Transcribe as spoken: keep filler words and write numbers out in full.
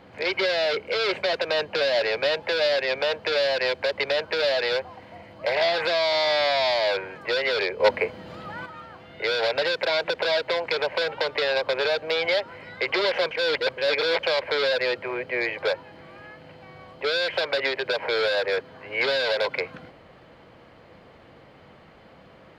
Figyelj, észlelt a mentőerő, mentőerő, mentőerő, Peti, mentőerő. Ez az, gyönyörű, oké. Okay. Jó van, nagyot rántott rajtunk, ez a front konténernek az eredménye, és gyorsan földjön, gyorsan a főerőt gyűjts be. Gyorsan begyűjtöd a főerőt. Jó van, oké. Okay.